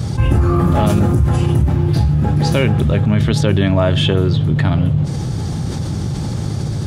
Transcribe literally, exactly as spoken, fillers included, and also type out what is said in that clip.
Um, we started, like when we first started doing live shows, we kind of